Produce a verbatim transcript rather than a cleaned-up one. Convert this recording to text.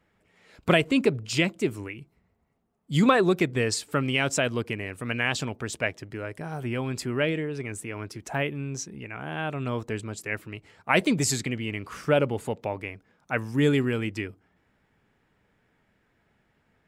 But I think objectively, you might look at this from the outside looking in, from a national perspective, be like, ah, the oh and two Raiders against the oh and two Titans. You know, I don't know if there's much there for me. I think this is going to be an incredible football game. I really, really do.